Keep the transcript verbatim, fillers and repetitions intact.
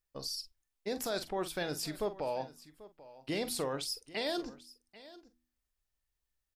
Inside Sports Fantasy Football, Game Source, and